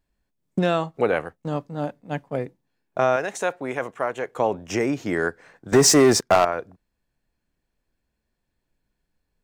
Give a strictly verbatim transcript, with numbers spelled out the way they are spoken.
No. Whatever. Nope, not, not quite. Uh, next up, we have a project called J here. This is... Uh,